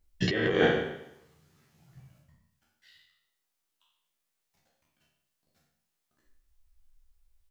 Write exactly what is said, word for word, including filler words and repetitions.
Tiempo ya.